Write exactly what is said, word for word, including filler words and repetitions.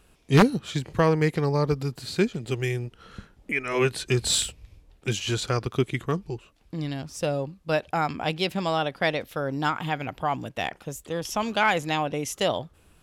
Yeah, she's probably making a lot of the decisions. I mean, you know, it's it's it's just how the cookie crumbles. You know, so, but um, I give him a lot of credit for not having a problem with that, because there's some guys nowadays still